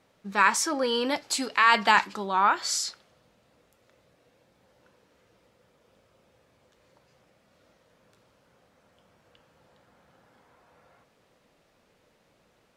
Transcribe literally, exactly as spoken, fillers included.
Vaseline to add that gloss.